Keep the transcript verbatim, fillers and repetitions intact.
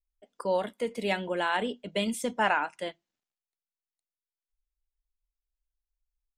corte, triangolari e ben separate.